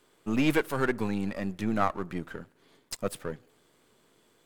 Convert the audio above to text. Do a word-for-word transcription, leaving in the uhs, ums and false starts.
Leave it for her to glean, and do not rebuke her. Let's pray.